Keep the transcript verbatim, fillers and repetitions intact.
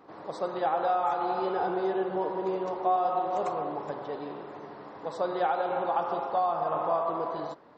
وصل على علي أمير المؤمنين وقائد الغر المحجلين، وصل على البضعة الطاهرة فاطمة الزهراء